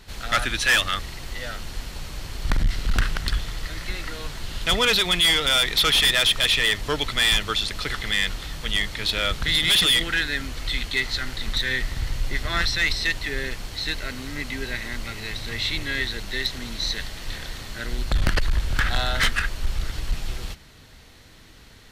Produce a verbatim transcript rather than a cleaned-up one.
Uh, Go through the tail, huh? Yeah. Okay, go. Now, when is it when you uh, associate actually a verbal command versus a clicker command? When you, because uh, you need to order them to get something. So, if I say sit to her, sit, I normally do with a hand like this. So she knows that this means sit at all times. Um,